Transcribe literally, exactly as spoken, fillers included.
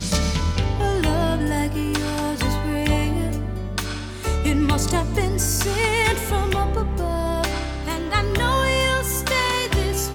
A love like yours is rare. It must have been sent from up above.